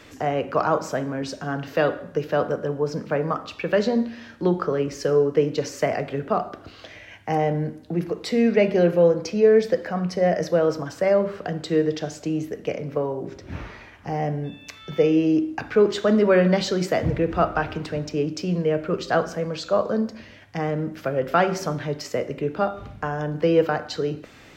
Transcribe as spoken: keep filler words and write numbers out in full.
uh, got Alzheimer's and felt they felt that there wasn't very much provision locally, so they just set a group up. Um, we've got two regular volunteers that come to it, as well as myself and two of the trustees that get involved. Um, they approached, when they were initially setting the group up back in twenty eighteen, they approached Alzheimer's Scotland um, for advice on how to set the group up, and they have actually